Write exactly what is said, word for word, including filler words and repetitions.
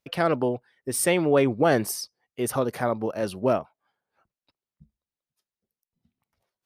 accountable the same way Wentz is held accountable as well.